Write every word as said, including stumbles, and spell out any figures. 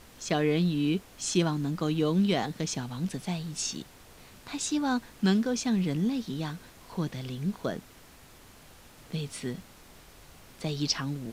小人鱼希望能够永远和小王子在一起，他希望能够像人类一样获得灵魂。为此，在一场舞